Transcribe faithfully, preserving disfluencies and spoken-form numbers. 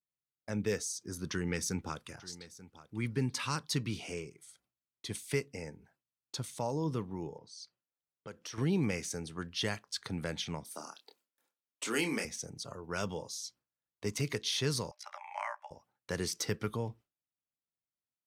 And this is the Dream Mason Podcast. Dream Mason Podcast. We've been taught to behave, to fit in, to follow the rules. But Dream Masons reject conventional thought. Dream Masons are rebels. They take a chisel to the marble that is typical